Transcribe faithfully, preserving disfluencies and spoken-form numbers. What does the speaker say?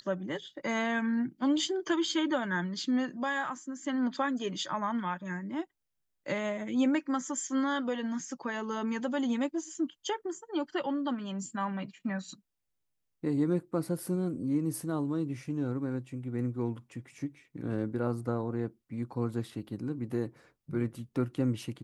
yapılabilir. Ee, onun dışında tabii şey de önemli. Şimdi bayağı aslında senin mutfağın geniş alan var yani. Ee, yemek masasını böyle nasıl koyalım ya da böyle yemek masasını tutacak mısın yoksa onu da mı yenisini almayı düşünüyorsun? Ya yemek masasının yenisini almayı düşünüyorum. Evet, çünkü benimki oldukça küçük. Ee, biraz daha oraya büyük olacak şekilde. Bir de böyle dikdörtgen bir şekilde